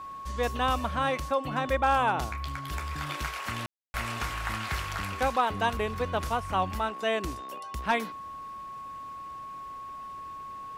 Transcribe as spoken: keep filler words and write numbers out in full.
Việt Nam hai không hai ba. Các bạn đang đến với tập phát sóng mang tên Hành